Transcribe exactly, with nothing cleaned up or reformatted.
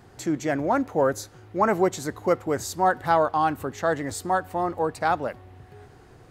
two Gen one ports, one of which is equipped with Smart Power On for charging a smartphone or tablet.